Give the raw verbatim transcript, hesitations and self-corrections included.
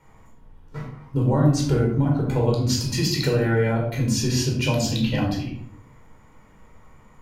The Warrensburg Micropolitan Statistical Area consists of Johnson County.